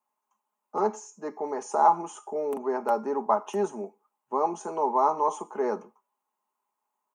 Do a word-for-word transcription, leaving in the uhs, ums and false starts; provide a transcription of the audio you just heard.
Antes de começarmos com o verdadeiro batismo, vamos renovar nosso credo.